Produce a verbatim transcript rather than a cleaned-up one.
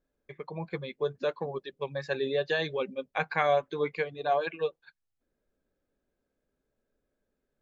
Y fue como que me di cuenta, como tipo, me salí de allá, igual me- acá tuve que venir a verlo.